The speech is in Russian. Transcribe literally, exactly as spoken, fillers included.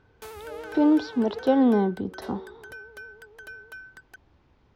фильм смертельная битва